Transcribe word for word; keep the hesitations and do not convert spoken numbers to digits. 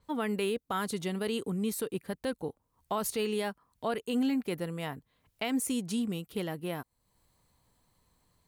One day پانچ جنوری انیس سو اکہتر کو آسٹریلیا اور انگلینڈ کے درمیان ایم سی جی میں کھیلا گیا۔